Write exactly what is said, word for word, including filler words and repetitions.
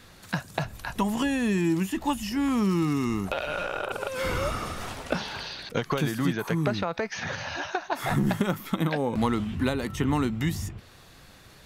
En vrai, mais c'est quoi ce jeu? euh, Quoi, les loups ils attaquent pas sur Apex? Moi le, là actuellement le bus